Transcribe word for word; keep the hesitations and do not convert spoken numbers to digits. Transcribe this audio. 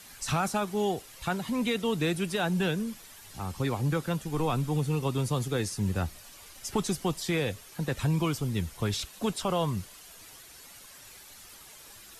사사구 단 한 개도 내주지 않는 아, 거의 완벽한 투구로 완봉승을 거둔 선수가 있습니다. 스포츠 스포츠의 한때 단골 손님, 거의 식구처럼